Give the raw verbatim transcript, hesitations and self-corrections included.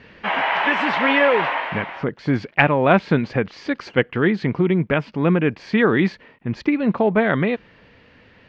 This is for you. Netflix's Adolescence had six victories, including Best Limited Series, and Stephen Colbert may have